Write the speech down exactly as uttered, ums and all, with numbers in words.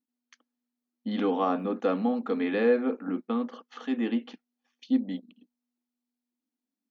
Il aura notamment comme élève le peintre Frédéric Fiebig.